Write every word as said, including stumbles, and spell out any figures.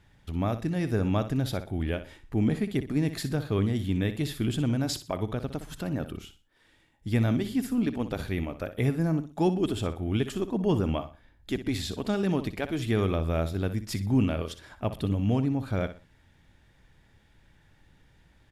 Μάτινα ιδερμάτινα σακούλια που μέχρι και πριν εξήντα χρόνια οι γυναίκες φιλούσαν με ένα σπάγκο κάτω από τα φουστάνια τους. Για να μην χυθούν λοιπόν τα χρήματα, έδιναν κόμπο το σακούλι έξω το κομπόδεμα. Και επίσης, όταν λέμε ότι κάποιος γερολαδάς, δηλαδή τσιγκούναρος, από τον ομώνυμο χαρακτήρα